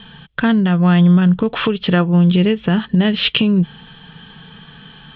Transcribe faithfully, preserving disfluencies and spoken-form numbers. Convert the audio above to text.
kandi nabwanyuma nikwo kufurikira Bungereza Nourish King